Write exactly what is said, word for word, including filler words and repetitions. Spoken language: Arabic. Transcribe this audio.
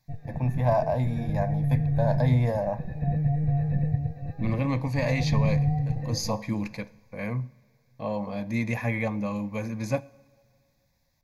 يكون فيها أي يعني فك... أي من غير ما يكون فيها اي شوائب، قصه بيور كده، فاهم؟ اه، ما دي دي حاجه جامده أوي، بس- بالذات